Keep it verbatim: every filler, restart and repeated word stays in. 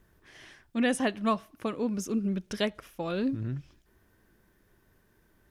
Und er ist halt noch von oben bis unten mit Dreck voll. Mhm.